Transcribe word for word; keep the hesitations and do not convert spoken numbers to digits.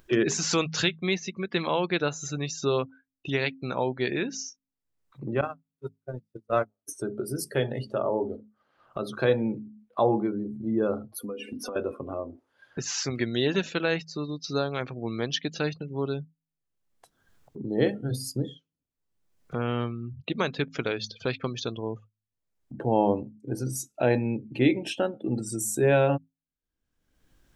Ist es so ein Trickmäßig mit dem Auge, dass es nicht so direkt ein Auge ist? Ja, das kann ich dir sagen. Es ist kein echter Auge. Also kein Auge, wie wir zum Beispiel zwei davon haben. Ist es so ein Gemälde vielleicht, so sozusagen, einfach wo ein Mensch gezeichnet wurde? Nee, ist es nicht. Ähm, gib mal einen Tipp vielleicht. Vielleicht komme ich dann drauf. Boah, es ist ein Gegenstand und es ist sehr